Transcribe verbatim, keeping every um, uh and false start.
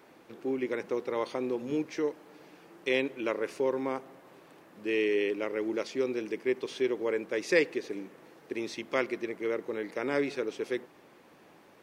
Pública han estado trabajando mucho en la reforma de la regulación del decreto cero cuarenta y seis, que es el principal que tiene que ver con el cannabis a los efectos